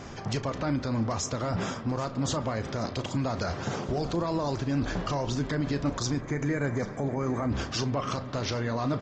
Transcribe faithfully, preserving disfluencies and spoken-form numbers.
департаментінің бастығы Мұрат Мұсабаевты тұтқындады. Ол туралы алдымен Қауіпсіздік комитетінің қызметкерлері деп қол қойылған жұмбақ хатта жарияланып,